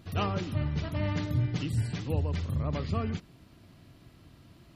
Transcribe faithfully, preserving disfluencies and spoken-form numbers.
Дай, и снова провожаю